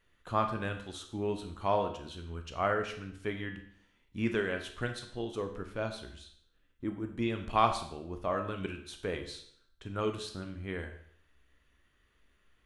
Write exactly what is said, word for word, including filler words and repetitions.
continental schools and colleges in which Irishmen figured either as principals or professors, it would be impossible with our limited space to notice them here.